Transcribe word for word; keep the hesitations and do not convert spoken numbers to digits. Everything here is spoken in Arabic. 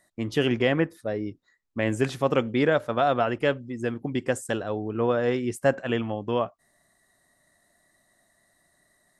ينشغل جامد في ما ينزلش فترة كبيرة، فبقى بعد كده بي- زي ما يكون بيكسل او اللي هو ايه يستثقل الموضوع.